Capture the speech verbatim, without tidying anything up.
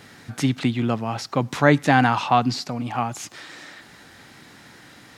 deeply you love us. God, break down our hard and stony hearts.